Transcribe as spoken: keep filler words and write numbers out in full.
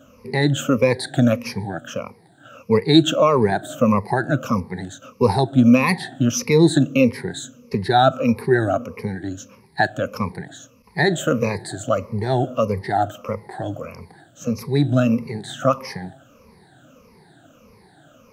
Edge for Vets Connection Workshop, where H R reps from our partner companies will help you match your skills and interests to job and career opportunities at their companies. Edge for Vets is like no other jobs prep program, since we blend instruction